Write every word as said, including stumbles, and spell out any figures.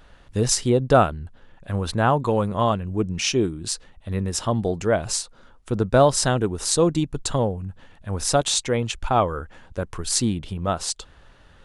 This he had done, and was now going on in wooden shoes and in his humble dress, for the bell sounded with so deep a tone and with such strange power that proceed he must.